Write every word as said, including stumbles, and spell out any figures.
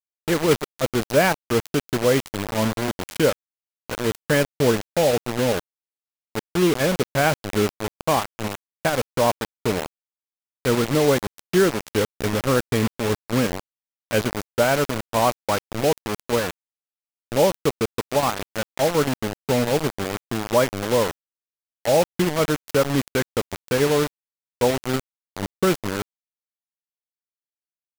It was a disastrous situation on board the ship that was transporting Paul to Rome. The crew and the passengers were caught in a catastrophic storm. There was no way to steer the ship in the hurricane-force wind, as it was battered and tossed by tumultuous waves. Most of the supplies had already been thrown overboard to lighten the load. All two hundred seventy-six of the sailors, soldiers, and prisoners